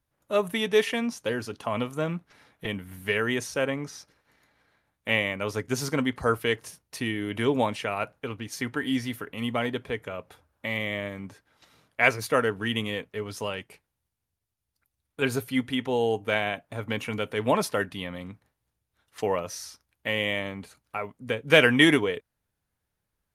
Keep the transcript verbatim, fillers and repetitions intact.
of the editions. There's a ton of them in various settings. And I was like, this is going to be perfect to do a one-shot. It'll be super easy for anybody to pick up. And as I started reading it, it was like, there's a few people that have mentioned that they want to start DMing for us, and I that, that are new to it.